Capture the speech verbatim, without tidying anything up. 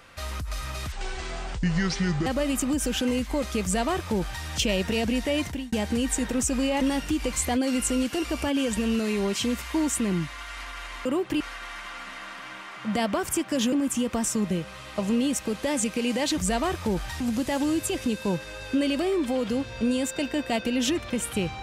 Если добавить высушенные корки в заварку, чай приобретает приятные цитрусовые ароматы. Напиток становится не только полезным, но и очень вкусным. Рупри. Добавьте кожуру мытье посуды. В миску, тазик или даже в заварку, в бытовую технику. Наливаем воду, несколько капель жидкости.